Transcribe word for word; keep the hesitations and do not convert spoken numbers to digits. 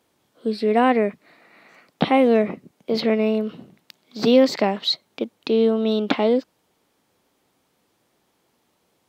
Who's your daughter? Tiger is her name. Zeoscaps. Did, do you mean Tiger?